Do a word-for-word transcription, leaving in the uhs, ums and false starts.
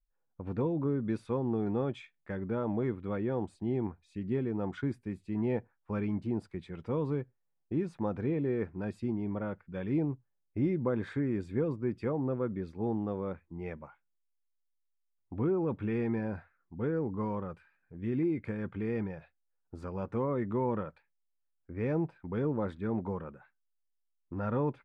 В долгую бессонную ночь, когда мы вдвоем с ним сидели на мшистой стене флорентинской чертозы и смотрели на синий мрак долин и большие звезды темного безлунного неба. Было племя, был город, великое племя, золотой город. Вент был вождем города. Народ